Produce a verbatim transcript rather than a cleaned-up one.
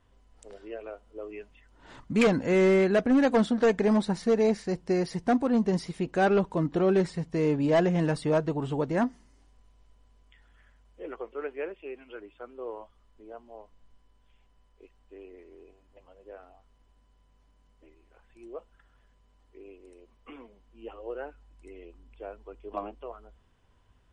Buenos días a la, la audiencia. Bien, eh, la primera consulta que queremos hacer es, este, ¿se están por intensificar los controles este, viales en la ciudad de Cursuguatiá? Eh, los controles viales se vienen realizando, digamos, este, de manera eh, asidua, eh, y ahora eh, ya en cualquier momento van a